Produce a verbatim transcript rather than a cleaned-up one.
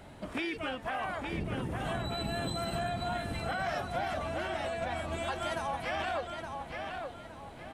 People power! People power! Help! Help! Help!